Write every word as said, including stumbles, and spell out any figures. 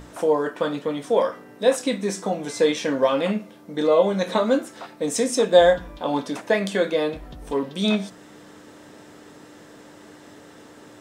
for twenty twenty-four? Let's keep this conversation running below in the comments, and since you're there, I want to thank you again for being